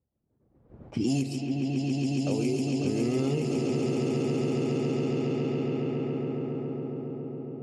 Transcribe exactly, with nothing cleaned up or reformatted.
تقيل قوي.